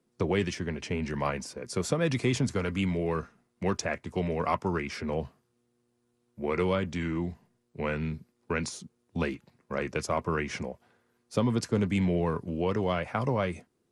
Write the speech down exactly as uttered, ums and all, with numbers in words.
the way that you're going to change your mindset. So some education is going to be more, more tactical, more operational. What do I do when rent's late, right? That's operational. Some of it's going to be more, what do I, how do I